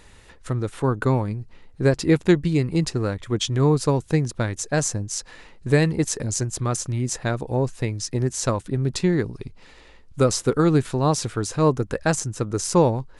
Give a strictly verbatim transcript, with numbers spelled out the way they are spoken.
from the foregoing, that if there be an intellect which knows all things by its essence, then its essence must needs have all things in itself immaterially. Thus the early philosophers held that the essence of the soul